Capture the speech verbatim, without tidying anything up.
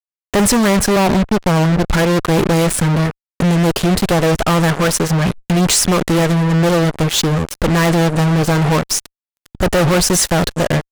Then Sir Launcelot and Guenever the party a great way asunder, and then they came together with all their horses' might, and each smote the other in the middle of their shields, but neither of them was unhorsed, but their horses fell to the earth.